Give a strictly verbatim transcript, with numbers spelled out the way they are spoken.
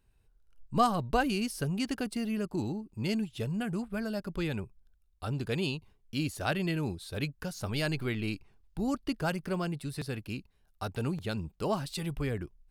మా అబ్బాయి సంగీత కచేరీలకు నేను ఎన్నడూ వెళ్ళలేకపోయాను, అందుకని ఈ సారి నేను సరిగ్గా సమయానికి వెళ్లి, పూర్తి కార్యక్రమాన్ని చూసేసరికి అతను ఎంతో ఆశ్చర్యపోయాడు.